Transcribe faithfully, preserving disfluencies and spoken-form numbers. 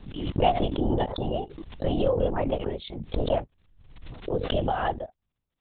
तीस पे यानी कि रखेंगे तो ये हो गए हमारे डेरिवेशन। ठीक है, उसके बाद